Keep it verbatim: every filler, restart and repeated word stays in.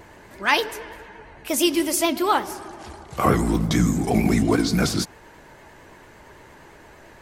Right? Because he'd do the same to us. I will do only what is necessary.